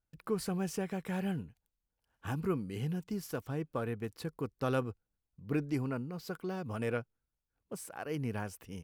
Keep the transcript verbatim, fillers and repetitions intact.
को समस्याका कारण हाम्रो मेहनती सफाई पर्यवेक्षकको तलब वृद्धि हुन नसक्ला भनेर म साह्रै निराश थिएँ।